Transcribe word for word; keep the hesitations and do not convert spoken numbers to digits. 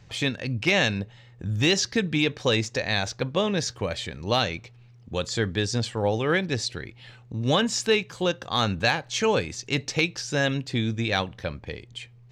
Again, this could be a place to ask a bonus question like, what's their business role or industry? Once they click on that choice, it takes them to the outcome page.